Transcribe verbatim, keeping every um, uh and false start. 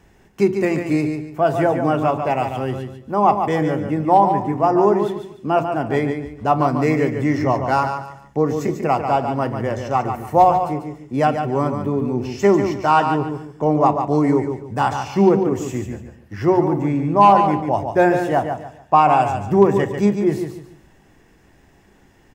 que tem que fazer algumas alterações, não apenas de nomes, de valores, mas também da maneira de jogar, por se tratar de um adversário forte e atuando no seu estádio com o apoio da sua torcida. Jogo de enorme importância para as duas equipes.